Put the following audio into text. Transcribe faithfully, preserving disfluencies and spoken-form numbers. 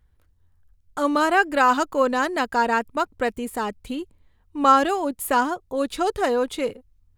અમારા ગ્રાહકોના નકારાત્મક પ્રતિસાદથી મારો ઉત્સાહ ઓછો થયો છે.